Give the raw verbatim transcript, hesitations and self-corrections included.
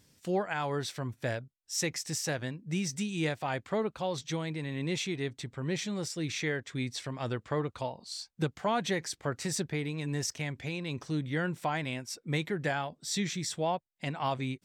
four hours from February sixth to seventh, these D E F I protocols joined in an initiative to permissionlessly share tweets from other protocols. The projects participating in this campaign include Yearn Finance, MakerDAO, SushiSwap, and Avi.